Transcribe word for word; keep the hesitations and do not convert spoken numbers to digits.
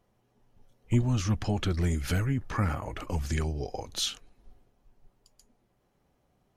He was reportedly very proud of the awards.